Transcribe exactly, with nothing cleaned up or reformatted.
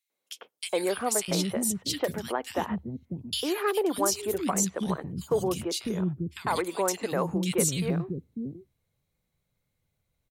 And your conversations should reflect that. eHarmony wants you to find someone who will get you. How are you going to know who gets you?